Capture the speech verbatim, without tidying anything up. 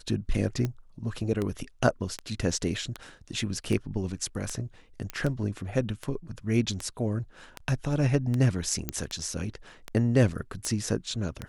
stood panting, looking at her with the utmost detestation that she was capable of expressing, and trembling from head to foot with rage and scorn, I thought I had never seen such a sight, and never could see such another.